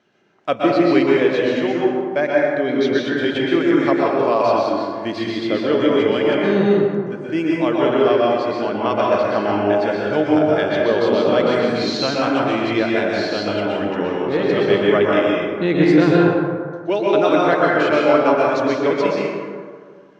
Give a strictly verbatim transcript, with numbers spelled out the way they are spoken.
A busy week as usual, back doing scripture teaching, doing a couple of classes this year, so really enjoying it. The thing I really love is that my mother has come on as a helper as well, so it makes things so much easier and so much more enjoyable. So it's going to be a great year. Yeah, good stuff. Well, another cracker show lined up this week, Godsey.